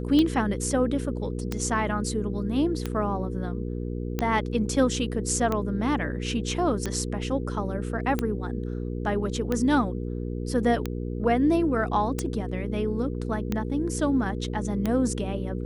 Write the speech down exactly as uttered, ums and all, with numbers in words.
Queen found it so difficult to decide on suitable names for all of them that, until she could settle the matter, she chose a special color for everyone, by which it was known, so that when they were all together they looked like nothing so much as a nosegay of